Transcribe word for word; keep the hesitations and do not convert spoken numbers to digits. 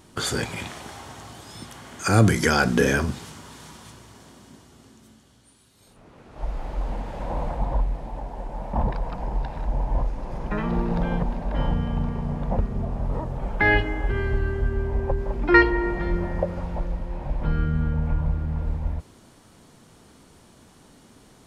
I was thinking, I'll be goddamn.